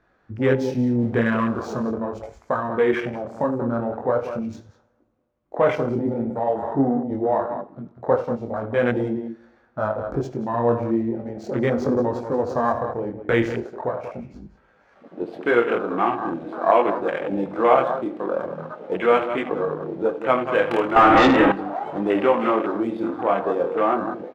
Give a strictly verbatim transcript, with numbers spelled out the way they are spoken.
gets you down to some of the most foundational, fundamental questions, questions that even involve who you are, questions of identity, uh, epistemology. I mean, again, some of the most philosophically basic questions. The spirit of the mountain is always there, and it draws people there. It draws people that come there who are non-Indians, and they don't know the reasons why they are drawn.